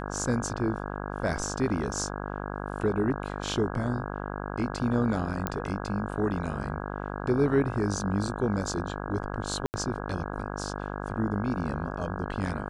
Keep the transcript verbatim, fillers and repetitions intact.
sensitive, fastidious. Frédéric Chopin, eighteen oh nine to eighteen forty-nine, delivered his musical message with persuasive eloquence through the medium of the piano.